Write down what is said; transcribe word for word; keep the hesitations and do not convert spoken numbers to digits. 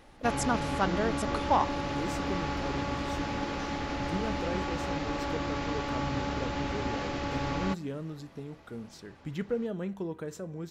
That's not thunder, it's a cough. Vim atrás dessa música pra colocar no meu próprio velório. Tenho onze anos e tenho câncer. Pedi pra minha mãe colocar essa música